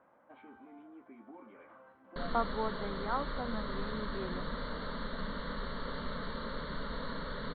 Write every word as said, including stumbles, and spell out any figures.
Погода Ялта на две недели.